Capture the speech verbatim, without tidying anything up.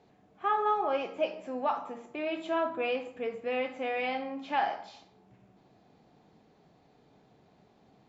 how long will it take to walk to Spiritual Grace Presbyterian Church?